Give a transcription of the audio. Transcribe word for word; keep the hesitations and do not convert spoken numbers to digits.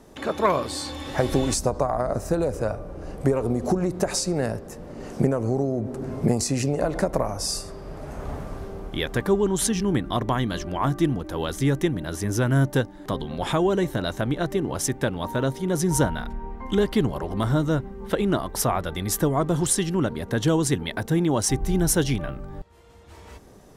حيث استطاع الثلاثة برغم كل التحصينات من الهروب من سجن الكاتراس. يتكون السجن من أربع مجموعات متوازية من الزنزانات تضم حوالي ثلاثمائة وستة وثلاثين زنزانا، لكن ورغم هذا فإن أقصى عدد استوعبه السجن لم يتجاوز المئتين وستين سجينا.